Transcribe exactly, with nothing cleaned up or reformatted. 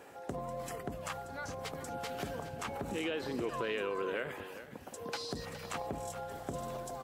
You guys can go play it over there.